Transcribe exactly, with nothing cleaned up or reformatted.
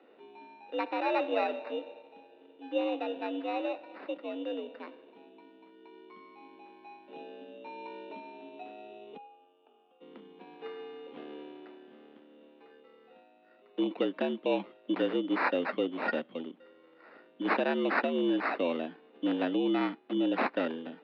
La parola di oggi viene dal Vangelo secondo Luca. In quel tempo Gesù disse ai suoi discepoli: vi saranno segni nel sole, nella luna e nelle stelle,